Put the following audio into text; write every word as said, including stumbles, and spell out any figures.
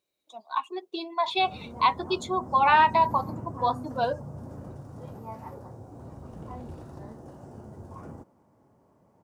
জন্য। আসলে তিন মাসে এত কিছু করাটা কতটুকু পসিবল?